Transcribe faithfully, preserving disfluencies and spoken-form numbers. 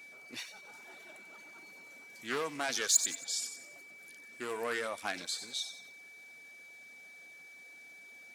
Your Majesties, Your Royal Highnesses,